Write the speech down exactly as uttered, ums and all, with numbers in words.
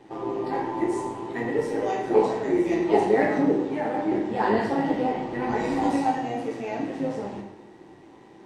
It's, and it is your life to each other again. It's very cool. Yeah, right here. Yeah, and that's what I kept getting. You know, are you holding on to Nancy's hand? It feels like it.